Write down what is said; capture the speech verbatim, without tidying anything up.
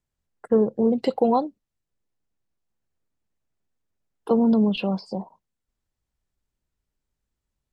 그 올림픽 공원 너무너무 좋았어요.